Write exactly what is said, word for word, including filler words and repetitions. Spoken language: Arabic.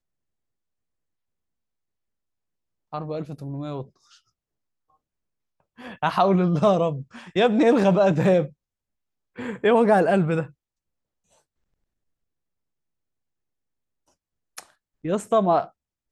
حرب ألف وثمانمائة واثني عشر. لا حول الله يا رب. يا ابني ايه الغباء ده يا ابني؟ ايه وجع القلب ده؟ يا اسطى ما